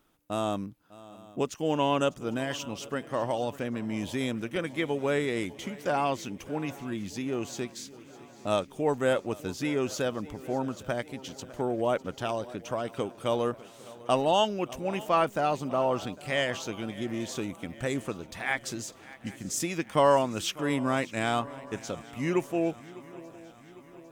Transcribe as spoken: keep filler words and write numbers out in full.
Um, what's going on up at the National Sprint Car Hall of Fame and Museum? They're going to give away a two thousand twenty-three Z oh six uh, Corvette with the Z oh seven Performance Package. It's a pearl white Metallica tri-coat color, along with twenty-five thousand dollars in cash they're going to give you so you can pay for the taxes. You can see the car on the screen right now. It's a beautiful